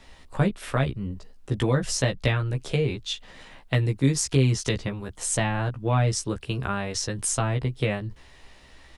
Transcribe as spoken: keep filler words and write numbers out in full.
Quite frightened, the dwarf set down the cage, and the goose gazed at him with sad, wise-looking eyes and sighed again.